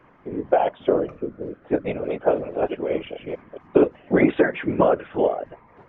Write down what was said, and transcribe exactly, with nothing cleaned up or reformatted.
give you backstory to the, to, you know, the present situation. So research mud flood.